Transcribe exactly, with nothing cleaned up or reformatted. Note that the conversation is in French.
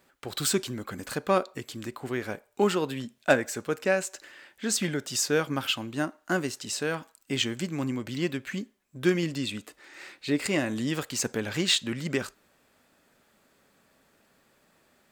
Pour tous ceux qui ne me connaîtraient pas et qui me découvriraient aujourd'hui avec ce podcast, je suis lotisseur, marchand de biens, investisseur et je vis de mon immobilier depuis deux mille dix-huit. J'ai écrit un livre qui s'appelle Riche de liberté.